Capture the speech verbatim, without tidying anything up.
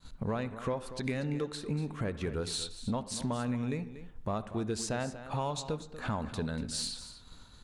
Rycroft again looks incredulous, not smilingly, but with a sad cast of countenance.